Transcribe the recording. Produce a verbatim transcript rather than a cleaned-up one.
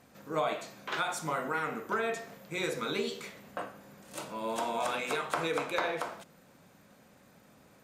Right, that's my round of bread. Here's my leek. Oh, yep, here we go.